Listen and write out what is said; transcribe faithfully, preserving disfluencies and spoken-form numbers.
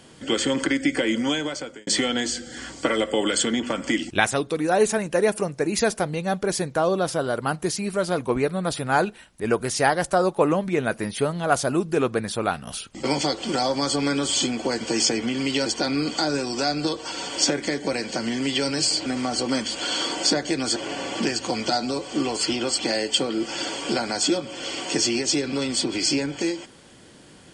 Situación crítica y nuevas atenciones para la población infantil. Las autoridades sanitarias fronterizas también han presentado las alarmantes cifras al gobierno nacional de lo que se ha gastado Colombia en la atención a la salud de los venezolanos. Hemos facturado más o menos cincuenta y seis mil millones, están adeudando cerca de cuarenta mil millones más o menos, o sea que nos descontando los giros que ha hecho la nación, que sigue siendo insuficiente.